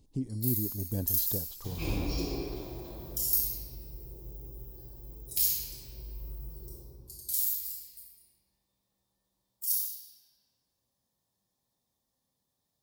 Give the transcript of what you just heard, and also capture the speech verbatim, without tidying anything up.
He immediately bent his steps toward me.